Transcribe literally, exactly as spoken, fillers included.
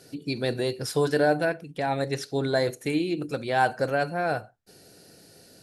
कि मैं देख सोच रहा था कि क्या मेरी स्कूल लाइफ थी, मतलब याद कर रहा था।